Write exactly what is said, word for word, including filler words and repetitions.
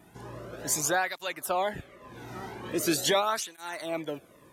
This is Zach, I play guitar. This is Josh, and I am the